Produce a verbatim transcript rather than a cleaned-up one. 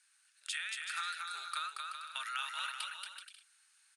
जय खान कोका और लाहौर।